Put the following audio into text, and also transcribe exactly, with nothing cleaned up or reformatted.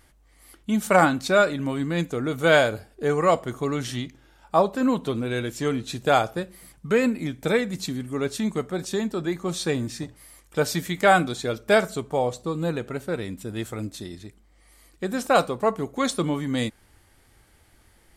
In Francia il movimento Le Vert Europe Ecologie ha ottenuto nelle elezioni citate ben il tredici virgola cinque per cento dei consensi, classificandosi al terzo posto nelle preferenze dei francesi. Ed è stato proprio questo movimento